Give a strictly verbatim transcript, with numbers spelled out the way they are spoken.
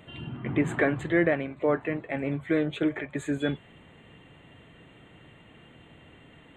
It is considered an important and influential criticism